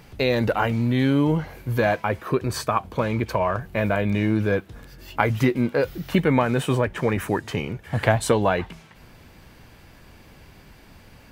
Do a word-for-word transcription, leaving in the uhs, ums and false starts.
And I knew that I couldn't stop playing guitar, and I knew that I didn't, uh, keep in mind, this was like twenty fourteen. Okay. So like,